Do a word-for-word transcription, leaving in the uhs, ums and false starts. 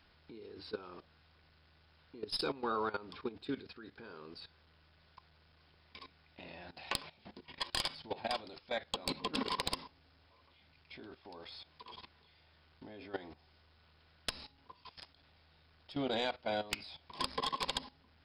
is, uh, is somewhere around between two to three pounds. And this will have an effect on the trigger force, measuring two and a half pounds